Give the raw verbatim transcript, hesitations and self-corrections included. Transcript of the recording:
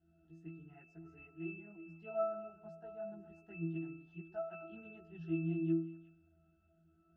Присоединяется к заявлению, сделанному постоянным представителем Египта от имени движения «Нет».